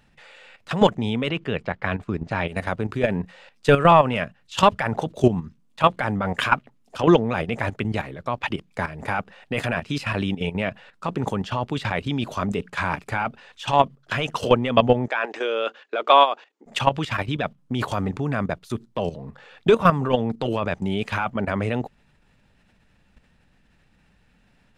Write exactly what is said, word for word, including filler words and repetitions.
ทั้งหมดนี้ไม่ได้เกิดจากการฝืนใจนะครับเพื่อนๆเจอรัลเนี่ยชอบการควบคุมชอบการบังคับเขาหลงใหลในการเป็นใหญ่แล้วก็เผด็จการครับในขณะที่ชาลีนเองเนี่ยก็เป็นคนชอบผู้ชายที่มีความเด็ดขาดครับชอบให้คนเนี่ยมาบงการเธอแล้วก็ชอบผู้ชายที่แบบมีความเป็นผู้นำแบบสุดโต่งด้วยความลงตัวแบบนี้ครับมันทำให้ทั้ง